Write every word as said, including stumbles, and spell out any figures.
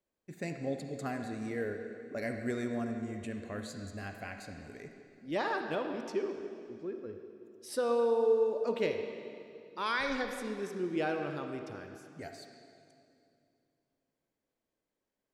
You think multiple times a year, like I really want a new Jim Parsons Nat Faxon movie. Yeah, no, me too. Completely. So, okay. I have seen this movie I don't know how many times. Yes.